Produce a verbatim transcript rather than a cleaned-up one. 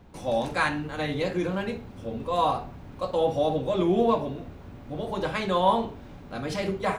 ของกันอะไรอย่างเงี้ยคือทั้งนั้นที่ผมก็ก็โตพอผมก็รู้ว่าผมผมก็ควรจะให้น้องแต่ไม่ใช่ทุกอย่าง